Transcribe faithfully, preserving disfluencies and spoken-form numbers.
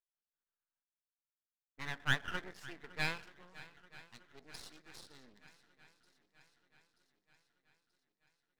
And if I couldn't see the God, I couldn't see the sin.